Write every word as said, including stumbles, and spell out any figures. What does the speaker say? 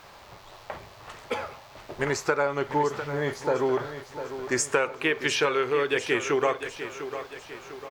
Miniszterelnök úr, miniszter úr, tisztelt képviselő, hölgyek és urak!